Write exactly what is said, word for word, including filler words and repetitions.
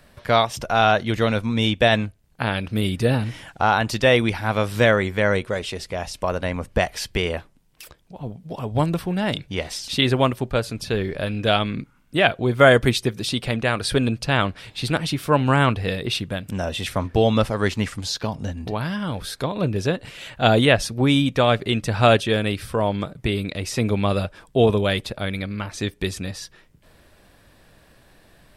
Podcast. Uh, you're joined with me, Ben. And me, Dan. Uh, and today we have a very, very gracious guest by the name of Beck Spear. What a, what a wonderful name. Yes. She's a wonderful person too. And um, yeah, we're very appreciative that she came down to Swindon Town. She's not actually from round here, is she, Ben? No, she's from Bournemouth, originally from Scotland. Wow, Scotland, is it? Uh, yes, we dive into her journey from being a single mother all the way to owning a massive business.